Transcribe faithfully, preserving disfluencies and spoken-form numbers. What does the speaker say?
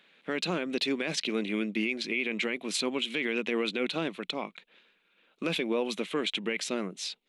For a time, the two masculine human beings ate and drank with so much vigor that there was no time for talk. Leffingwell was the first to break silence.